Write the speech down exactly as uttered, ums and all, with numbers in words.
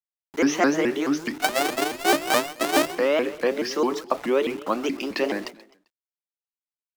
This has reduced the episodes uploading on the internet.